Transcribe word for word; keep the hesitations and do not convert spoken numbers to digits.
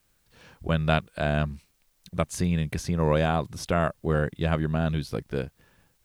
when that um that scene in Casino Royale at the start where you have your man who's like the